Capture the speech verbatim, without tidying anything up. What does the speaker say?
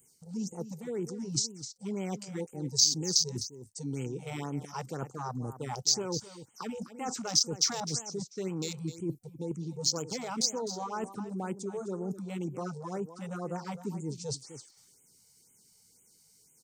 at least, at the very least, inaccurate and dismissive to me, and I've got a problem with that. So, I mean, that's what I said. Travis Tritt thing, maybe people, maybe he was like, hey, I'm still alive, come to my tour, there won't be any Bud Light, you know, that I think it is just